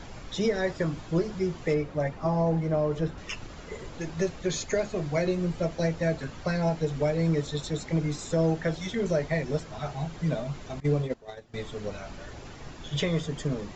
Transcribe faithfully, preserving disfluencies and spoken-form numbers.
She acts completely fake, like, oh, you know, just the, the, the stress of wedding and stuff like that, just plan out this wedding, it's just, just going to be so, because she was like, hey, listen, I, I'll, you know, I'll be one of your bridesmaids or whatever. She changed her tune.